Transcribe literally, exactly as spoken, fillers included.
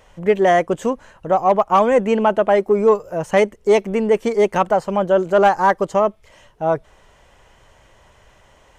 Update ल्याएको छु र अब आउने दिनमा तपाईको यो सायद एक दिनदेखि एक हप्तासम्म जल जला आएको छ।